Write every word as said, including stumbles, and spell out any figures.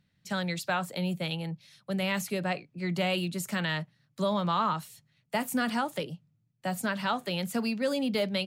telling your spouse anything. And when they ask you about your day, you just kind of blow them off. That's not healthy. That's not healthy. And so we really need to make